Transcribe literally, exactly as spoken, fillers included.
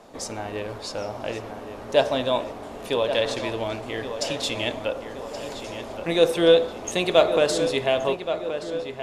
than I do, so I definitely don't feel like I should be the one here teaching it, but I'm going to go through it, think about questions you have, think about questions you have.